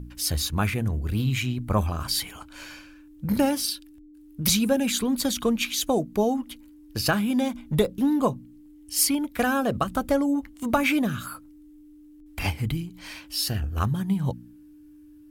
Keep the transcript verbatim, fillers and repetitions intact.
se smaženou rýží prohlásil. Dnes, dříve než slunce skončí svou pouť, zahyne de Ingo, syn krále batatelů v bažinách. Tehdy se Lamanyho